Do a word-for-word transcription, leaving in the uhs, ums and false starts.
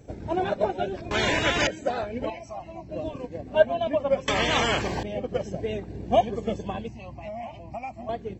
انا ما اقدر انا ما اقدر